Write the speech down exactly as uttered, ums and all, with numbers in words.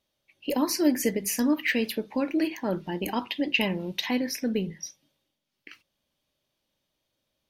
He also exhibits some of traits reportedly held by the Optimate General Titus Labienus.